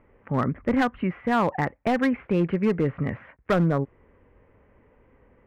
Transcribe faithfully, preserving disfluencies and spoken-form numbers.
that helps you sell at every stage of your business, from the